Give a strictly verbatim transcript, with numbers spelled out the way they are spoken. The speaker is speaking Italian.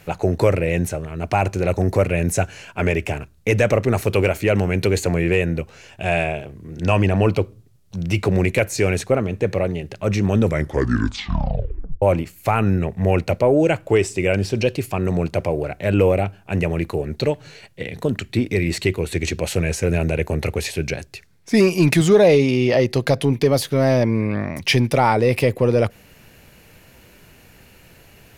la concorrenza, una parte della concorrenza americana, ed è proprio una fotografia al momento che stiamo vivendo, eh, nomina molto di comunicazione sicuramente, però niente, oggi il mondo va in quella direzione. Poli fanno molta paura, questi grandi soggetti fanno molta paura, e allora andiamoli contro, eh, con tutti i rischi e i costi che ci possono essere nell'andare contro questi soggetti. Sì, in chiusura hai, hai toccato un tema secondo me mh, centrale, che è quello della